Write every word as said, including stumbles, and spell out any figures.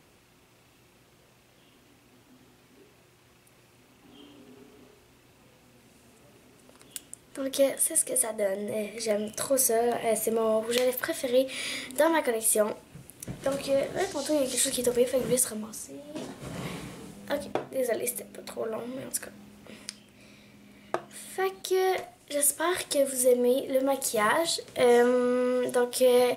Donc c'est ce que ça donne, j'aime trop ça, c'est mon rouge à lèvres préféré dans ma collection. Donc euh, tantôt il y a quelque chose qui est tombé, fait que je vais se ramasser. Ok, désolée, c'était pas trop long, mais en tout cas. Fait que j'espère que vous aimez le maquillage. Euh, donc euh,